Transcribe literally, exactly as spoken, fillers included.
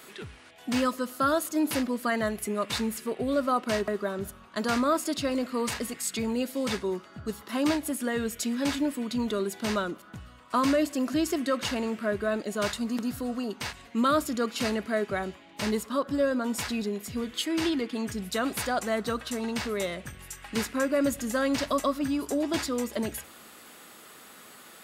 We offer fast and simple financing options for all of our programs, and our Master Trainer course is extremely affordable, with payments as low as two hundred fourteen dollars per month. Our most inclusive dog training program is our twenty-four week Master Dog Trainer program, and is popular among students who are truly looking to jumpstart their dog training career. This program is designed to offer you all the tools and experience